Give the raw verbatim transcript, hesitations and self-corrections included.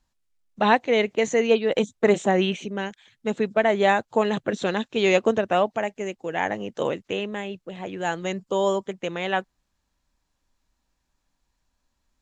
Vas a creer que ese día yo expresadísima me fui para allá con las personas que yo había contratado para que decoraran y todo el tema y pues ayudando en todo, que el tema de la